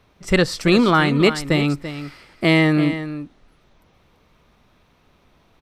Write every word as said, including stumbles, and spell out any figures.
hit a streamline niche thing, and